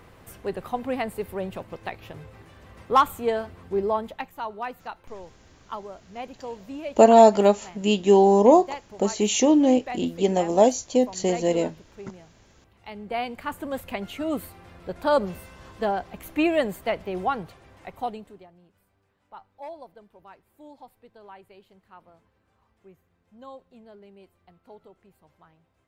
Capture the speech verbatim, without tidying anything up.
with a comprehensive range of protection. Last year, we launched X R WiseGuard Pro, our medical V H. Параграф. Видеоурок, посвященный единовластию Цезаря. And then customers can choose the terms, the experience that they want according to their needs. But all of them provide full hospitalization cover with no inner limits and total peace of mind.